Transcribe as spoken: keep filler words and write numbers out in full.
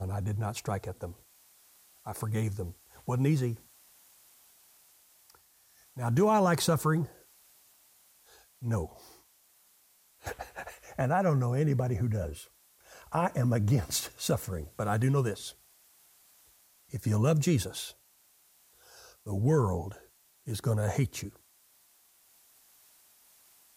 And I did not strike at them. I forgave them. Wasn't easy. Now, do I like suffering? No. And I don't know anybody who does. I am against suffering, but I do know this. If you love Jesus, the world is going to hate you.